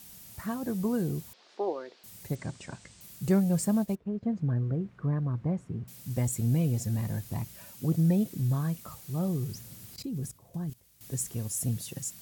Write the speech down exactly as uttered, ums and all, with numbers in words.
powder blue Ford pickup truck. During those summer vacations, my late grandma Bessie, Bessie May as a matter of fact, would make my clothes. She was quite the skilled seamstress.